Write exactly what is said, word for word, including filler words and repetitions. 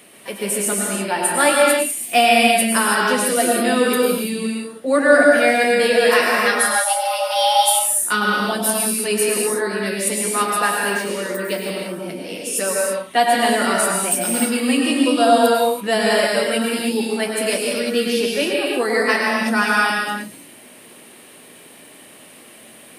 if this is something that you guys like. And uh, just to let you know, if you do order a pair, they are at your house. Um, once you place your order, you know, you send your box back, place your order, you get them within ten days. So that's another awesome thing. I'm going to be linking below the, the link that you will click to get three day shipping for your at-home try-on.